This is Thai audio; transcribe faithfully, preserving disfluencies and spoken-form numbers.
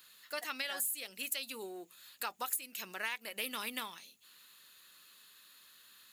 ก็ทำให้เราเสี่ยงที่จะอยู่กับวัคซีนเข็มแรกเนี่ยได้น้อยหน่อย